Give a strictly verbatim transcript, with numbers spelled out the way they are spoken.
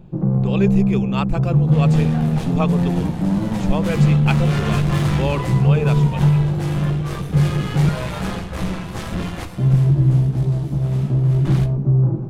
দলে থেকেও না থাকার মতো আছেন শুভাগত বরুণ। ছ ম্যাচে আটান্ন রান, গড় নয়ের আশপাশে।